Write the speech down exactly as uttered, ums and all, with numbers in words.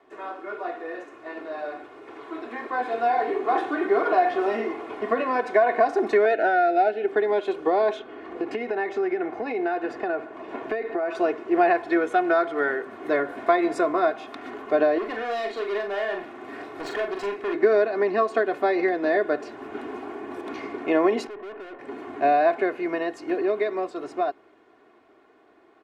Not good like this, and uh, put the toothbrush in there. You brush pretty good, actually. You pretty much got accustomed to it. Uh, allows you to pretty much just brush the teeth and actually get them clean, not just kind of fake brush like you might have to do with some dogs where they're fighting so much. But uh, you can really actually get in there and, and scrub the teeth pretty good. I mean, he'll start to fight here and there, but you know, when you stick with it, uh, after a few minutes, you'll, you'll get most of the spots.